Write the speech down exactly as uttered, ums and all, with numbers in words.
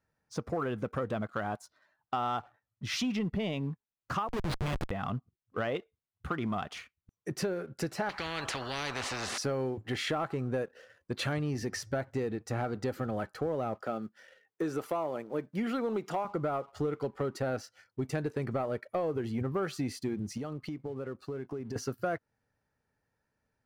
supported the pro-Democrats. Uh, Xi Jinping collared his hand down, right? Pretty much. To to tack on to why this is so just shocking that the Chinese expected to have a different electoral outcome is the following. Like, usually when we talk about political protests, we tend to think about like, oh, there's university students, young people that are politically disaffected.